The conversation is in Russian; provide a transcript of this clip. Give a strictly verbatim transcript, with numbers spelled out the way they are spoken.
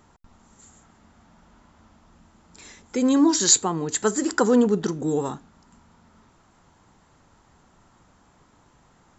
ты не можешь помочь, позови кого нибудь другого